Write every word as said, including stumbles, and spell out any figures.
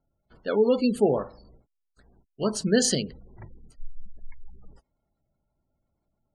that we're looking for? What's missing?